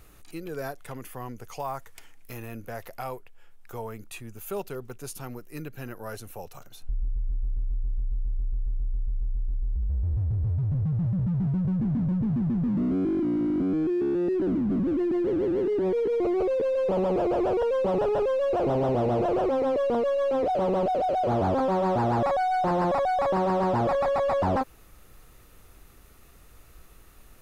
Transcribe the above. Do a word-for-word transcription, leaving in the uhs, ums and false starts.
into that coming from the clock, and then back out going to the filter, but this time with independent rise and fall times.